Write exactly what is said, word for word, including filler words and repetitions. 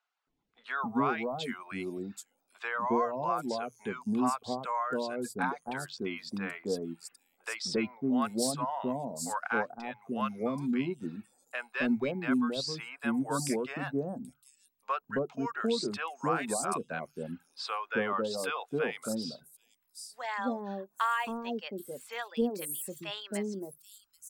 You're, You're right, right, Julie. Julie. There, there are lots, lots of new pop stars and, and actors, actors these days. days. They sing they one, one song, song or act, or act in one movie, movie and then, and we, then never we never see them work, them work again. again. But, but reporters, reporters still write about, about them, so they, so are, they still are still famous. famous. Well, I think it's silly to be famous